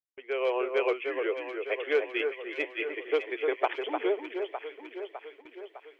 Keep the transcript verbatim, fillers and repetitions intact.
Le recul, c'est partout.